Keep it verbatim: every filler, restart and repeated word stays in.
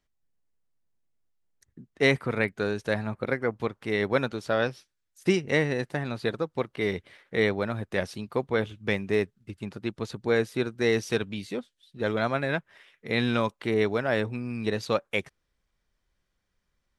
Es correcto, estás en lo correcto, porque, bueno, tú sabes, sí, es- estás en lo cierto, porque, eh, bueno, G T A cinco pues vende distintos tipos, se puede decir, de servicios, de alguna manera, en lo que, bueno, es un ingreso